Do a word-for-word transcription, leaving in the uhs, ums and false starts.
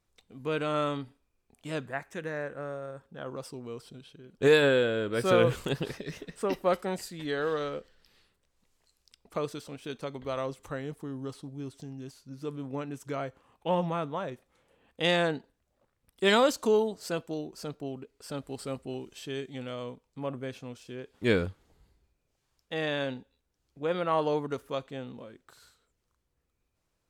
But um, yeah, back to that uh that Russell Wilson shit. Yeah, back so, to that. So fucking Sierra posted some shit talking about I was praying for Russell Wilson. This, this I've been wanting this guy all my life, and you know it's cool, simple, simple, simple, simple shit. You know, motivational shit. Yeah. And women all over the fucking like